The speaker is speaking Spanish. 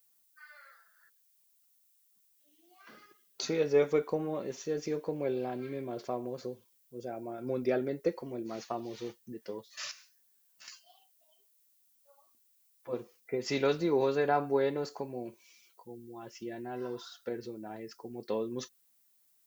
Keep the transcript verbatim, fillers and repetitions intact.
Sí, ese fue como, ese ha sido como el anime más famoso, o sea, ma- mundialmente como el más famoso de todos. Porque sí, los dibujos eran buenos, como, como hacían a los personajes, como todos musculosos.